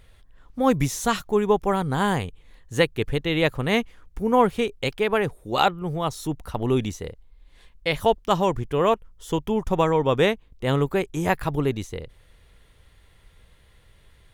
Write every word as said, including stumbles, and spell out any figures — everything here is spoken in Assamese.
মই বিশ্বাস কৰিব পৰা নাই যে কেফেটেৰিয়াখনে পুনৰ সেই একেবাৰে সোৱাদ নোহোৱা চুপ খাবলৈ দিছে। এসপ্তাহৰ ভিতৰত চতুৰ্থবাৰৰ বাবে তেওঁলোকে এয়া খাবলৈ দিছে।